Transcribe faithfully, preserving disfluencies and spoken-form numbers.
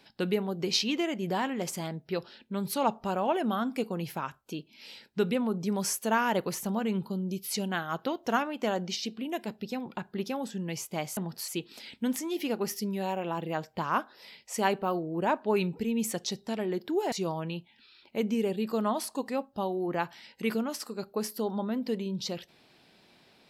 Dobbiamo decidere di dare l'esempio, non solo a parole ma anche con i fatti. Dobbiamo dimostrare questo amore incondizionato tramite la disciplina che applichiamo, applichiamo su noi stessi. Non significa questo ignorare la realtà. Se hai paura, puoi in primis accettare le tue azioni e dire: riconosco che ho paura, riconosco che questo momento di incertezza